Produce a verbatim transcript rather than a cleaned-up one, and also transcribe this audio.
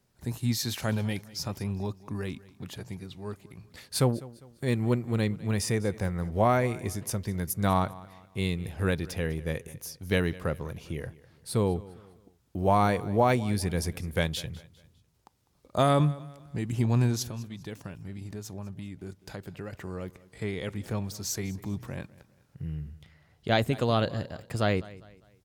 I think he's just trying to make something look great, which I think is working. So, and when when I when I say that, then, then why is it something that's not in Hereditary that it's very prevalent here? So, why why use it as a convention? Um, maybe he wanted his film to be different. Maybe he doesn't want to be the type of director where, like, hey, every film is the same blueprint. Mm. Yeah, I think a lot of because I